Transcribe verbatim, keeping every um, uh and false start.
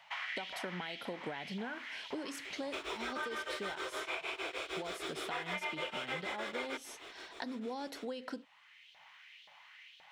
Doctor Michael Gradner will explain all this to us. What's the science behind all this, and what we could